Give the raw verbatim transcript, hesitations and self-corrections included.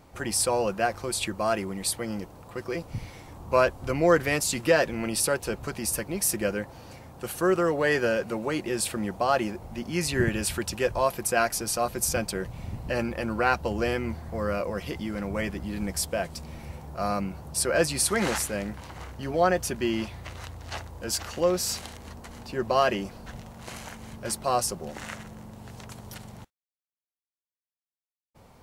pretty solid that close to your body when you're swinging it quickly. But the more advanced you get, and when you start to put these techniques together, the further away the, the weight is from your body, the easier it is for it to get off its axis, off its center, and, and wrap a limb or, uh, or hit you in a way that you didn't expect. Um, so as you swing this thing, you want it to be as close to your body as possible.